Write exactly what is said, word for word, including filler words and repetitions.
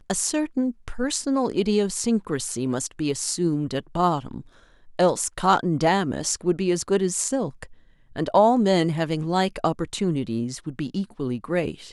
A certain personal idiosyncrasy must be assumed at bottom, else cotton damask would be as good as silk, and all men having like opportunities would be equally great.